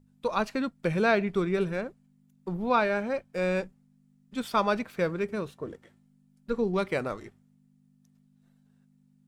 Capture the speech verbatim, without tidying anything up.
तो आज का जो पहला एडिटोरियल है वो आया है जो सामाजिक फैब्रिक है उसको लेके। देखो हुआ क्या ना, अभी